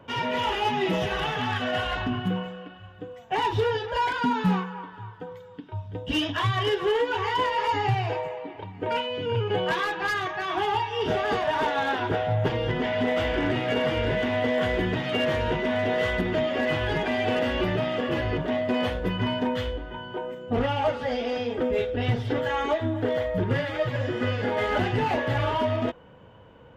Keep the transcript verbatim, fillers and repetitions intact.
की आरज़ू है आका का हो इशारा रोज़े पे सुनाऊं